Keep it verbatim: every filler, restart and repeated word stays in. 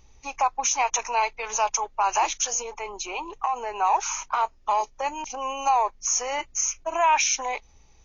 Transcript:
I kapuśniaczek najpierw zaczął padać przez jeden dzień, on now, a potem w nocy straszny